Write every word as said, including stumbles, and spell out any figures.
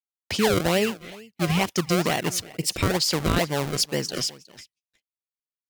peel away, you have to do that. It's it's part of survival in this business.